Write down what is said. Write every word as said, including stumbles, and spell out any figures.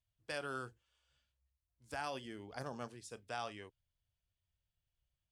better value. I don't remember if he said value.